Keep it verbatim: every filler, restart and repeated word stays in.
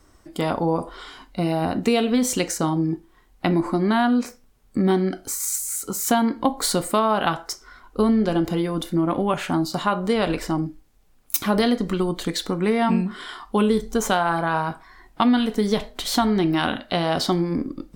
Och eh, delvis liksom emotionellt, men s- sen också för att under en period för några år sedan så hade jag liksom hade jag lite blodtrycksproblem mm. och lite så här ja men lite hjärtkänningar eh, som